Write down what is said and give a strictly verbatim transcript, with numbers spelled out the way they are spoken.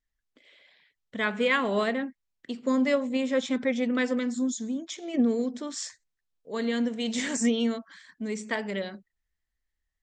para ver a hora. E quando eu vi, já tinha perdido mais ou menos uns vinte minutos olhando videozinho no Instagram.